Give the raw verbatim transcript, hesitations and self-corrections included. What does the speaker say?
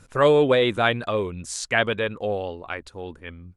"Throw away thine own, scabbard and all," I told him.